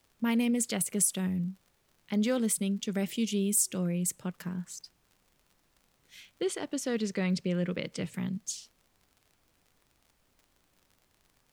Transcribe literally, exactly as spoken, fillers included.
My name is Jessica Stone, and you're listening to Refugees Stories podcast. This episode is going to be a little bit different.